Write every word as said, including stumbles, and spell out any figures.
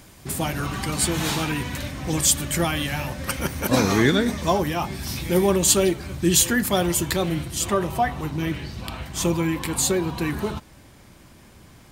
fighter because everybody wants to try you out. Oh, really? Oh, yeah. They want to say, these street fighters would come and start a fight with me so they could say that they whipped